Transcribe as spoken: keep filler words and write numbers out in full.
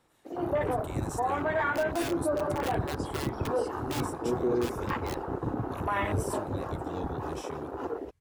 Afghanistan is the truth. It's certainly a global issue.